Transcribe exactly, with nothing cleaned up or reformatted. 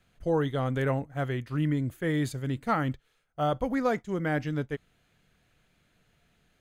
Porygon. They don't have a dreaming phase of any kind, uh, but we like to imagine that they